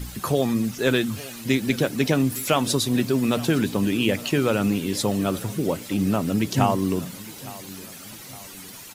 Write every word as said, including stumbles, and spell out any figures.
kon, eller det, det, kan, det kan framstå som lite onaturligt om du E Q:ar den i sång alldeles för hårt innan. Den blir kall och